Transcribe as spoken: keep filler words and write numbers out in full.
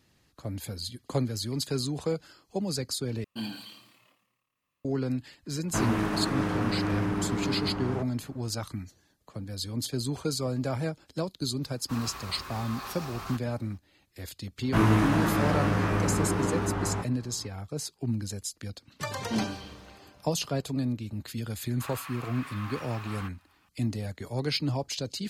Konvers- Konversionsversuche, Homosexuelle Polen sind sinnlos und können schwere psychische Störungen verursachen. Konversionsversuche sollen daher laut Gesundheitsminister Spahn verboten werden. F D P und Grüne fordern, dass das Gesetz bis Ende des Jahres umgesetzt wird. Ausschreitungen gegen queere Filmvorführungen in Georgien. In der georgischen Hauptstadt Tiflis